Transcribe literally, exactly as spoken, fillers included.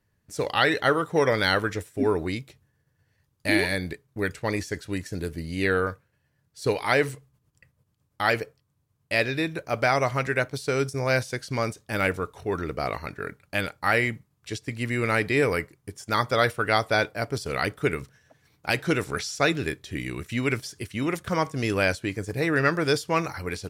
So I, I record on average of four a week, and mm-hmm. we're twenty-six weeks into the year. So I've I've edited about one hundred episodes in the last six months, and I've recorded about one hundred. And I, just to give you an idea, like, it's not that I forgot that episode. I could have I could have recited it to you. If you would have if you would have come up to me last week and said, "Hey, remember this one?" I would have said,